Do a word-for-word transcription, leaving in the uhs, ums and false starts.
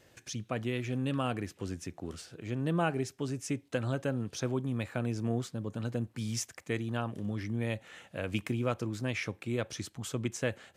v případě, že nemá k dispozici kurz, že nemá k dispozici tenhle ten převodní mechanismus nebo tenhle ten píst, který nám umožňuje vykrývat různé šoky a přizpůsobit se